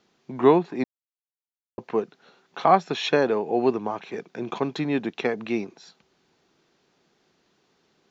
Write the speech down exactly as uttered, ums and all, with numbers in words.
growth in output cast a shadow over the market and continued to cap gains.